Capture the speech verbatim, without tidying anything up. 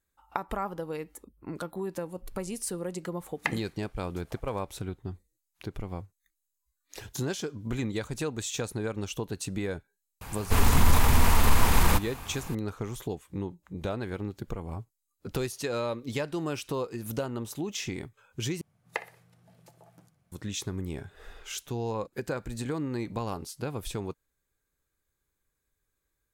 оправдывает какую-то вот позицию вроде гомофобной. Нет, не оправдывает. Ты права абсолютно. Ты права. Ты знаешь, блин, я хотел бы сейчас, наверное, что-то тебе возразить. Я, честно, не нахожу слов. Ну, да, наверное, ты права. То есть, э, я думаю, что в данном случае жизнь... Вот лично мне, что это определенный баланс, да, во всем вот.